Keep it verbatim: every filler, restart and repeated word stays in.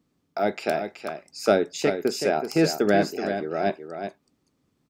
Okay, okay. So check so this check out. This Here's out. the ramp behavior, right? right?